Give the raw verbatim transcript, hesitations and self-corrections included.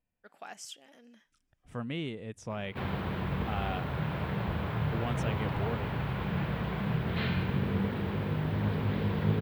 question. For me, it's like uh, once I get bored.